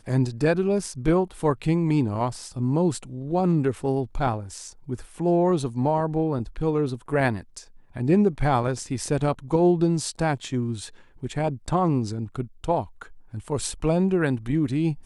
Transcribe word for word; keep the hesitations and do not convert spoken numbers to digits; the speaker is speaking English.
And Daedalus built for King Minos a most wonderful palace, with floors of marble and pillars of granite. And in the palace he set up golden statues, which had tongues and could talk. And for splendor and beauty